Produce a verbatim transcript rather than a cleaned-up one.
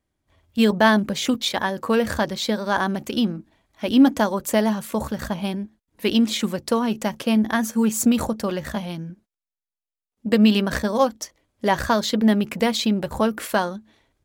ירבעם פשוט שאל כל אחד אשר ראה מתאים, האם אתה רוצה להפוך לכהן? ואם תשובתו הייתה כן, אז הוא הסמיך אותו לכהן. במילים אחרות, לאחר שבנה מקדשים בכל כפר,